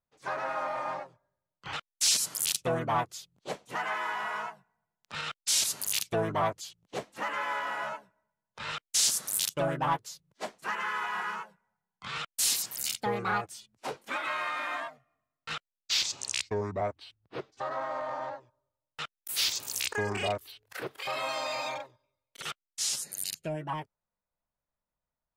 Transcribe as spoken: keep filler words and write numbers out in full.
Ta-da! Storybots. Ta-da! Storybots. Ta-da! Storybots. Ta-da! Storybots. Ta-da! Storybots. Ta-da! Storybots. Ta-da! Storybot.